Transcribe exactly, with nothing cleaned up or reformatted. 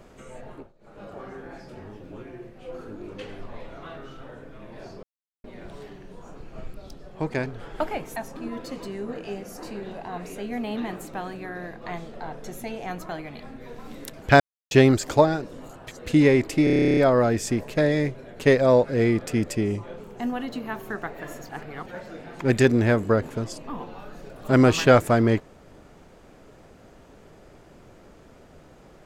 Okay. Okay. So ask you to do is to um, say your name and spell your and uh, to say and spell your name. Pat James Klatt, P A T R I C K K L A T T. And what did you have for breakfast this afternoon? I didn't have breakfast. Oh. I'm a chef. I make